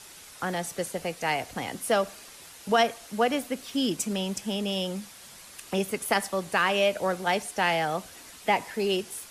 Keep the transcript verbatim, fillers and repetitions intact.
on a specific diet plan. So what what is the key to maintaining a successful diet or lifestyle that creates